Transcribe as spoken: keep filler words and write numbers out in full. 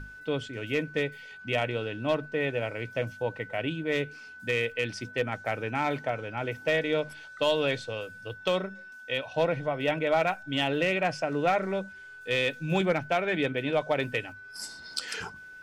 y oyentes, Diario del Norte, de la revista Enfoque Caribe, del sistema Cardenal, Cardenal Estéreo, todo eso. Doctor eh, Jorge Fabián Guevara, me alegra saludarlo. Eh, muy buenas tardes, bienvenido a Cuarentena.